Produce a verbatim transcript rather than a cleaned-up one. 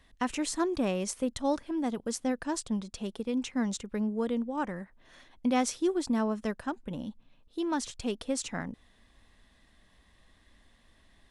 After some days, they told him that it was their custom to take it in turns to bring wood and water, and as he was now of their company, he must take his turn.